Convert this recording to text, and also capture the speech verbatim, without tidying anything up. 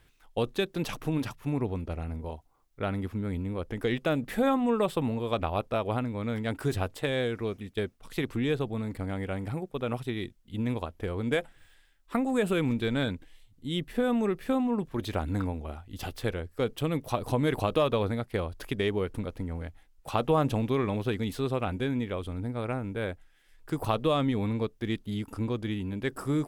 어쨌든 작품은 작품으로 본다라는 거라는 게 분명히 있는 것 같아요. 그러니까 일단 표현물로서 뭔가가 나왔다고 하는 거는 그냥 그 자체로 이제 확실히 분리해서 보는 경향이라는 게 한국보다는 확실히 있는 것 같아요. 근데 한국에서의 문제는 이 표현물을 표현물로 보질 않는 건 거야. 이 자체를. 그러니까 저는 과, 검열이 과도하다고 생각해요. 특히 네이버 웹툰 같은 경우에. 과도한 정도를 넘어서 이건 있어서는 안 되는 일이라고 저는 생각을 하는데 그 과도함이 오는 것들이 이 근거들이 있는데 그